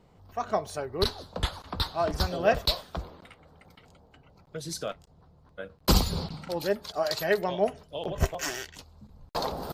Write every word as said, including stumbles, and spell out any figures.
Fuck, I'm so good. Oh, he's on the left. Where's this guy? All dead. Oh, okay, one oh, more. Oh, what the fuck?